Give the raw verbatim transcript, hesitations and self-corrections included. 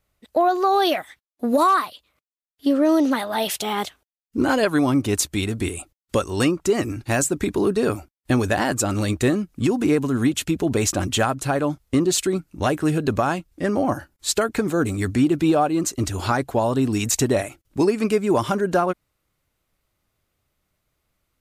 or a lawyer. Why? You ruined my life, Dad. Not everyone gets B two B, but LinkedIn has the people who do. And with ads on LinkedIn, you'll be able to reach people based on job title, industry, likelihood to buy, and more. Start converting your B two B audience into high-quality leads today. We'll even give you a one hundred dollars...